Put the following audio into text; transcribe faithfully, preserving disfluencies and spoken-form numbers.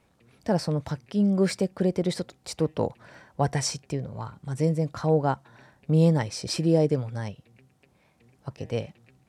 ただそのパッキングしてくれてる人と、人と私っていうのは、まあ、全然顔が見えないし知り合いでもないわけで、